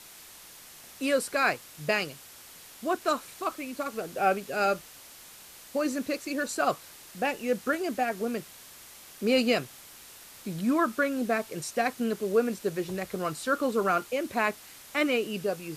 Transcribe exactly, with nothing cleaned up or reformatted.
Io Sky, banging. What the fuck are you talking about? I mean, uh, Poison Pixie herself, back. You're bringing back women. Mia Yim, you're bringing back and stacking up a women's division that can run circles around Impact and A E W's